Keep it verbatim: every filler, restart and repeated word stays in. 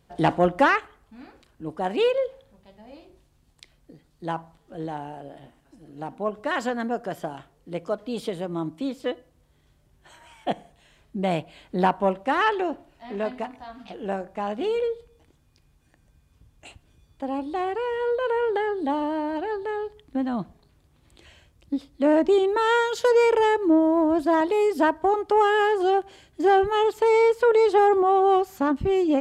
La polka, ¿Mm? Lucaril, la, la, la polka, je n'aime que ça. Les cotiches, je m'en fiche. Mais la polka, le, le, le caril, mais non. Le dimanche des rameaux, à les à Pontoise, je marchais sous les ormeaux, sans fille